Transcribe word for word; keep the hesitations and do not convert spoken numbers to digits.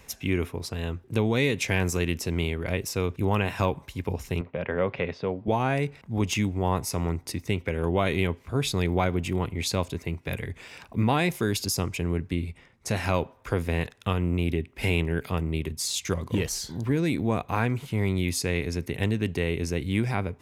It's beautiful, Sam. The way it translated to me, right? So you want to help people think better. Okay, so why would you want someone to think better? Or why, you know, personally, why would you want yourself to think better? My first assumption would be to help prevent unneeded pain or unneeded struggle. Yes. Really, what I'm hearing you say is at the end of the day is that you have a